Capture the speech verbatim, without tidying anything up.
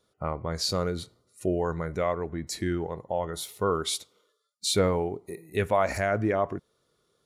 Uh, my son is four. My daughter will be two on August first. So if I had the opportunity